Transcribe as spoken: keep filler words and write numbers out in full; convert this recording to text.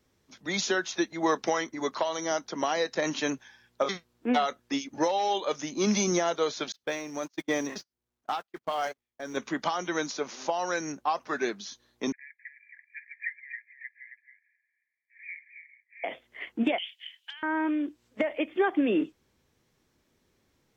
research that you were point you were calling out to my attention about mm. the role of the indignados of Spain once again is Occupy and the preponderance of foreign operatives in. Yes, yes. Um, the, it's not me.